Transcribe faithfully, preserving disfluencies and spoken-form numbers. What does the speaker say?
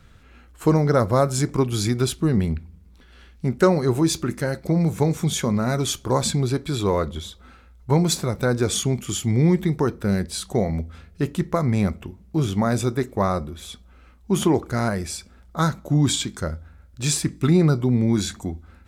foram gravadas e produzidas por mim. Então, eu vou explicar como vão funcionar os próximos episódios. Vamos tratar de assuntos muito importantes como equipamento, os mais adequados, os locais, a acústica, disciplina do músico,